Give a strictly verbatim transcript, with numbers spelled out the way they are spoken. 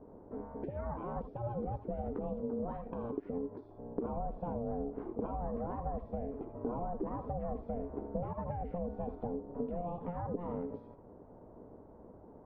Now someone just will make one option. Our sunroof, our driver's seat, our passenger seat, navigation system, dual airbags.